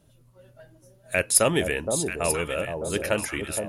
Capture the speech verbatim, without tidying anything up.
At some events, however, the country is